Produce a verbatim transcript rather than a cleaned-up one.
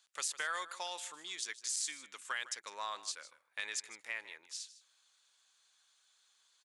Prospero calls for music to soothe the frantic Alonso and his companions.